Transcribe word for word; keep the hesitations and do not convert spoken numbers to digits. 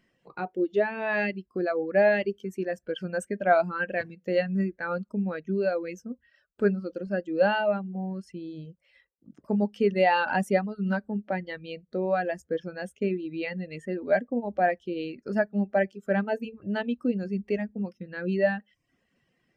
apoyar y colaborar y que si las personas que trabajaban realmente ya necesitaban como ayuda o eso, pues nosotros ayudábamos y como que le ha- hacíamos un acompañamiento a las personas que vivían en ese lugar como para que, o sea, como para que fuera más dinámico y no sintieran como que una vida